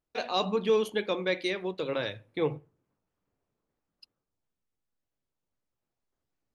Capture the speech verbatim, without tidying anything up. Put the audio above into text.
अब जो उसने कमबैक किया है वो तगड़ा है, क्यों?